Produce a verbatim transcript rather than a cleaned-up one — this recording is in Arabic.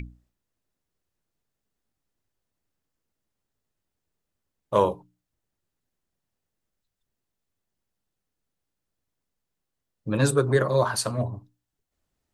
اه، بنسبة كبيرة اه حسموها.